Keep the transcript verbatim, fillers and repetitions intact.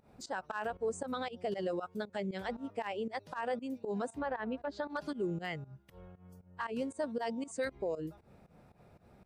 siya para po sa mga ikalalawak ng kanyang adhikain at para din po mas marami pa siyang matulungan. Ayon sa vlog ni Sir Paul,